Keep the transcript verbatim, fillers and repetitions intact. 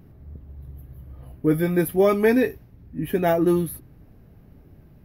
Within this one minute, you should not lose